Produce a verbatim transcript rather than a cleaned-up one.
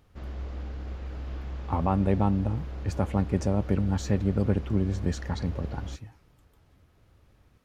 A banda i banda està flanquejada per una sèrie d'obertures d'escassa importància.